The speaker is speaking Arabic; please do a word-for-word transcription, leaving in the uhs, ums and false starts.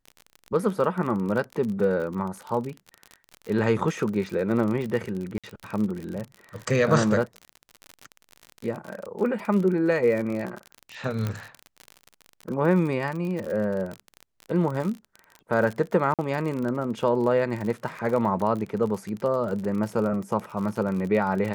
بص بصراحة أنا مرتب آه، مع أصحابي اللي هيخشوا الجيش، لأن أنا مش داخل الجيش الحمد لله. اوكي، يا فأنا بختك. مرتب، يعني قول الحمد لله يعني. الحمد. المهم يعني آه المهم فرتبت معاهم يعني ان انا ان شاء الله يعني هنفتح حاجة مع بعض كده بسيطة، قد مثلا صفحة مثلا نبيع عليها